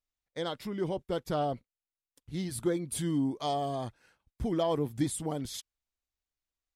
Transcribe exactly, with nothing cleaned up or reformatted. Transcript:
And I truly hope that uh, he's going to uh, pull out of this one